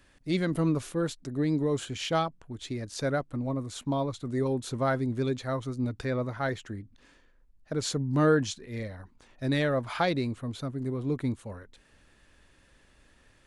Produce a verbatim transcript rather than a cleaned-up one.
Even from the first, the greengrocer's shop, which he had set up in one of the smallest of the old surviving village houses in the tail of the high street, had a submerged air, an air of hiding from something that was looking for it.